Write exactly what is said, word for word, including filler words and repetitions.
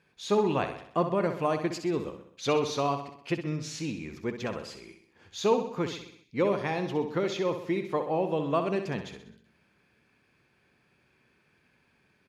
So light, a butterfly could steal them. So soft, kittens seethe with jealousy. So cushy, your hands will curse your feet for all the love and attention.